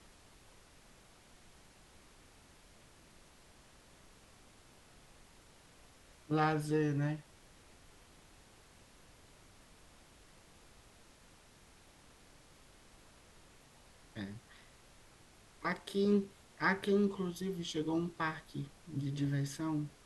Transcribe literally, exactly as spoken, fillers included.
Lazer, né? É. Aqui, aqui, inclusive, chegou um parque de diversão